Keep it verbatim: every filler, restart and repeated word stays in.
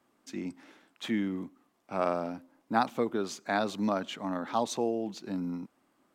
to uh, not focus as much on our households and